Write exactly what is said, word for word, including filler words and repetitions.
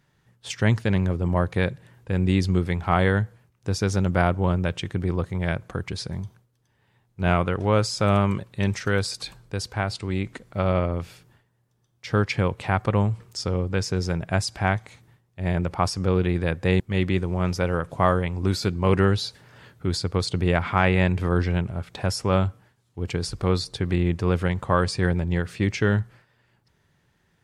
strengthening of the market, then these moving higher, this isn't a bad one that you could be looking at purchasing. Now, there was some interest this past week of Churchill Capital. So this is an S PAC, and the possibility that they may be the ones that are acquiring Lucid Motors, who's supposed to be a high-end version of Tesla, which is supposed to be delivering cars here in the near future.